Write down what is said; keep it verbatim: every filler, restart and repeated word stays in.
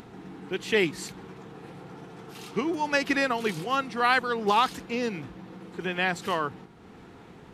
The chase. Who will make it in? Only one driver locked in to the NASCAR